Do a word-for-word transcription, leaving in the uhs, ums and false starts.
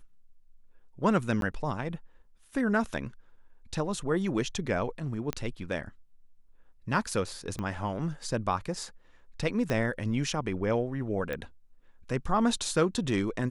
One of them replied, "Fear nothing. Tell us where you wish to go, and we will take you there." "Naxos is my home," said Bacchus. "Take me there, and you shall be well rewarded." They promised so to do, and